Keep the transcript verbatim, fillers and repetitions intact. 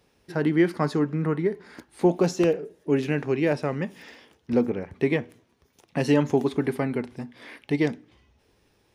सारी वेव्स कहाँ से ओरिजिनेट हो रही है, फोकस से ओरिजिनेट हो रही है, ऐसा हमें लग रहा है। ठीक है, ऐसे ही हम फोकस को डिफाइन करते हैं। ठीक है,